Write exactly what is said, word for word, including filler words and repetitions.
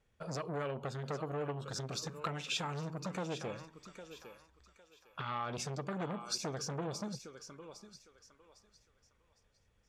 zaujalo, úplně mi to jako bylo domů, jsem prostě okamžitě šáhnul po té kazetě. A když jsem to pak doma pustil, tak jsem byl vlastně